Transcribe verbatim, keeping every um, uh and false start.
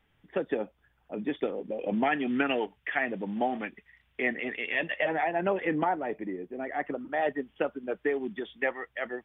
such a, a just a, a monumental kind of a moment. And, and, and, and I know in my life it is. And I, I can imagine something that they will just never, ever